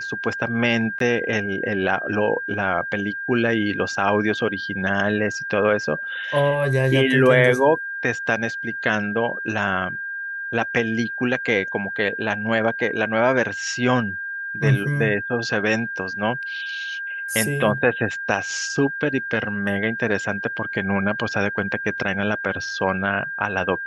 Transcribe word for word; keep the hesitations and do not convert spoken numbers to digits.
supuestamente el, el- la, lo- la película y los audios originales y todo eso, Oh, ya, y ya te entiendo. luego te están explicando la, la película que, como que la nueva, que, la nueva versión del- Ujú, de esos eventos, ¿no? sí, Entonces está súper, hiper, mega interesante porque en una, pues, se da cuenta que traen a la persona, a la